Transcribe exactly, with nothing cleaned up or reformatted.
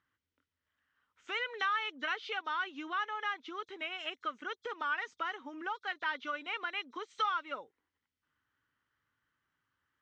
ફિલ્મના એક દ્રશ્યમાં યુવાનોના જૂથને એક વૃદ્ધ માણસ પર હુમલો કરતા જોઈને મને ગુસ્સો આવ્યો.